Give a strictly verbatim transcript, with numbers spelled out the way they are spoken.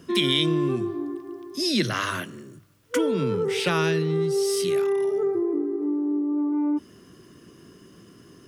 顶一览众山小。